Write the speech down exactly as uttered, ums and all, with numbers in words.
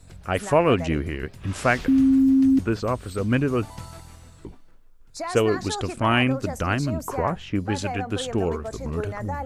I followed you here. In fact, this office a minute ago. So it was to find the diamond cross you visited the store of the murdered woman.